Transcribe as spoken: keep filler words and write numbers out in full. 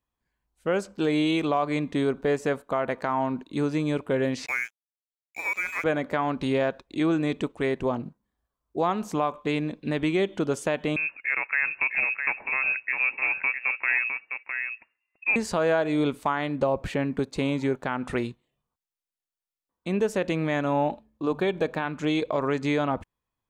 Firstly, log into your PaySafeCard account using your credentials. If you don't have an account yet, you will need to create one. Once logged in, navigate to the settings. This is where you will find the option to change your country. In the setting menu, locate the country or region option.